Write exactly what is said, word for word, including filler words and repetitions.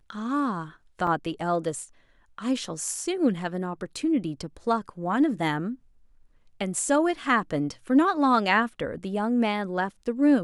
Ah, thought the eldest, I shall soon have an opportunity to pluck one of them. And so it happened, for not long after the young man left the room.